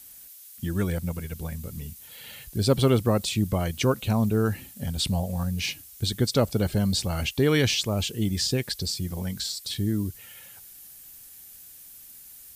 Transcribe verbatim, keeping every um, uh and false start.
you really have nobody to blame but me. This episode is brought to you by Jort Calendar and A Small Orange. Visit goodstuff.fm slash dailyish slash 86 to see the links to